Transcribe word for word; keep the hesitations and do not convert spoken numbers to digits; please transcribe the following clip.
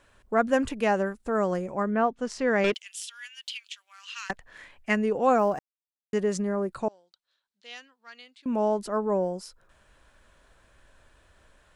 Rub them together thoroughly, or melt the cerate and stir in the tincture while hot, and the oil as it is nearly cold. Then run into molds or rolls.